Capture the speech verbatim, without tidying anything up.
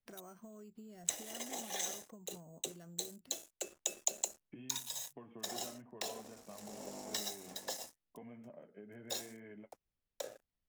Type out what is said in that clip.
trabajo hoy día? ¿Sí ha mejorado como el ambiente? Sí, por suerte ya mejoró, ya estamos eh, comenzar, desde la